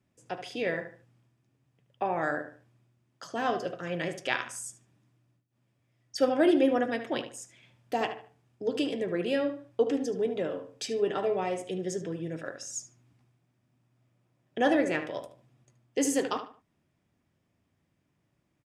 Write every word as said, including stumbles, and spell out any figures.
up here are clouds of ionized gas. So I've already made one of my points, that looking in the radio opens a window to an otherwise invisible universe. Another example, this is an op